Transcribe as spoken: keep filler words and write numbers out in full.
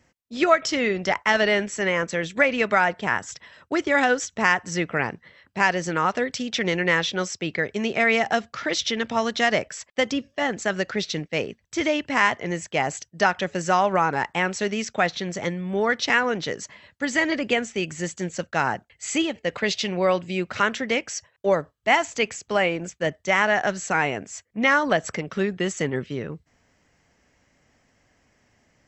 You're tuned to Evidence and Answers radio broadcast with your host, Pat Zukeran. Pat is an author, teacher, and international speaker in the area of Christian apologetics, the defense of the Christian faith. Today, Pat and his guest, Doctor Fazal Rana, answer these questions and more challenges presented against the existence of God. See if the Christian worldview contradicts or best explains the data of science. Now let's conclude this interview.